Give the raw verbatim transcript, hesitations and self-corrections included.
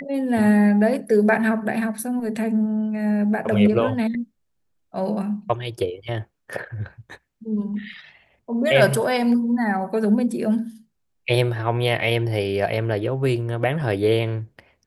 Nên là đấy, từ bạn học đại học xong rồi thành à, bạn Đồng đồng nghiệp nghiệp luôn luôn. nè. Ồ. Không hay chị nha. Ừ. Không biết ở Em chỗ em như thế nào, có giống bên chị không? em không nha, em thì ờ, em là giáo viên ờ, bán thời gian,